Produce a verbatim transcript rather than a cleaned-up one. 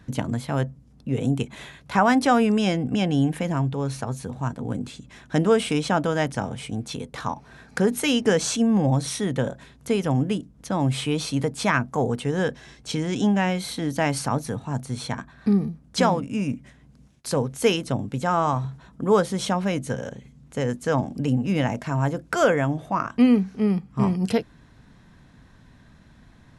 讲的稍微远一点，台湾教育面面临非常多少子化的问题，很多学校都在找寻解套。可是这一个新模式的这种力这种学习的架构，我觉得其实应该是在少子化之下，嗯，教育走这一种比较，如果是消费者的这种领域来看的话，就个人化，嗯嗯嗯，可以。